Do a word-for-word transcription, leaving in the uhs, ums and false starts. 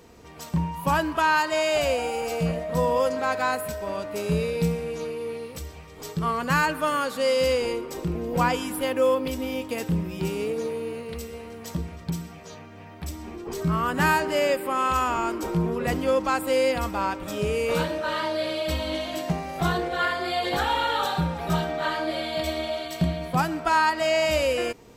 Fun parler, on baga si porter. En al venger, ou haïtien Dominique est touillé. En al défendre, ou l'agneau passer en bas pied. Fun parler, fun parler, oh, fun parler. Fun parler.